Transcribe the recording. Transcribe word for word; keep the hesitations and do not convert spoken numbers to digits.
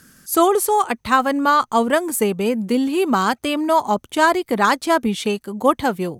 સોળસો અઠ્ઠાવનમાં ઔરંગઝેબે દિલ્હીમાં તેમનો ઔપચારિક રાજ્યાભિષેક ગોઠવ્યો.